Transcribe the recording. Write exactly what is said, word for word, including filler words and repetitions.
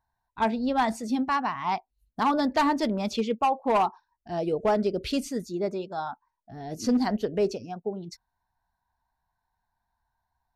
二十一万四千八百。然后呢，当然这里面其实包括呃有关这个批次级的这个呃生产准备检验供应。